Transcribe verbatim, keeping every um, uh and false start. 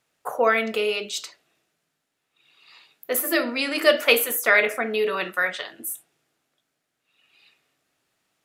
core engaged. This is a really good place to start if we're new to inversions.